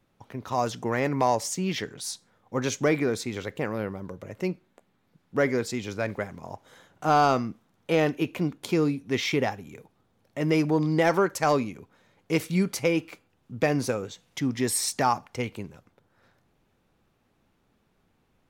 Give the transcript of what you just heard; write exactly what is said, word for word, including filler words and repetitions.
can cause grand mal seizures, or just regular seizures. I can't really remember, but I think regular seizures, then grand mal. Um, and it can kill the shit out of you. And they will never tell you if you take benzos to just stop taking them.